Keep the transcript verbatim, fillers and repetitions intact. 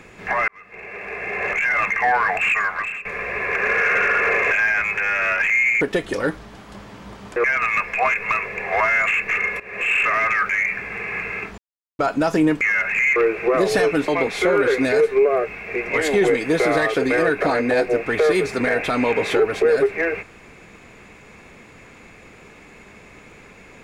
private janitorial service, and uh, he particular had an appointment last Saturday. But nothing in well. This happens to the Mobile Service Net, or excuse me, this is actually the intercom net that precedes the Maritime Mobile Service Net.